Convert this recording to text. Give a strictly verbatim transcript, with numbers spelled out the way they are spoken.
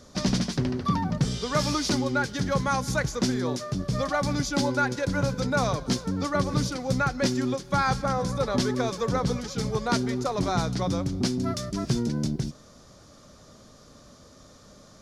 The revolution will not give your mouth sex appeal. The revolution will not get rid of the nubs. The revolution will not make you look five pounds thinner, because the revolution will not be televised, brother.